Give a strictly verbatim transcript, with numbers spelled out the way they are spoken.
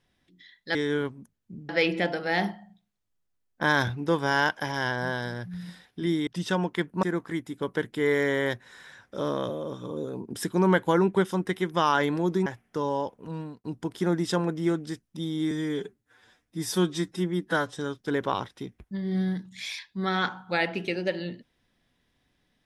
La E, verità dov'è? eh, dov'è? Eh, lì diciamo che è critico perché eh, secondo me qualunque fonte che vai, in modo indiretto, un, un pochino diciamo di, oggetti, di soggettività c'è da tutte le parti. Mm, ma guarda, ti chiedo del-